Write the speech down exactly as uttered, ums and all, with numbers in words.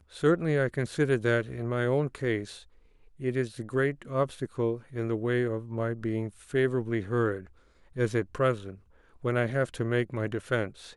Certainly I consider that, in my own case, it is the great obstacle in the way of my being favorably heard, as at present, when I have to make my defense,